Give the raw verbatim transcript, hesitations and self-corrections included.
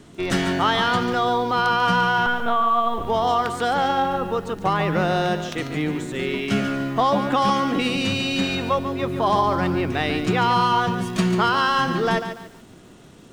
I am no man of war, sir, but a pirate ship you see. Oh, come heave up your fore and your main yards, and let